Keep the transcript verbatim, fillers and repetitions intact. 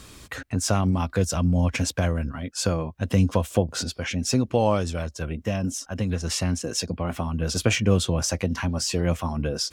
and some markets are more transparent, right? So I think for folks, especially in Singapore, it's relatively dense. I think there's a sense that Singaporean founders, especially those who are second-time or serial founders,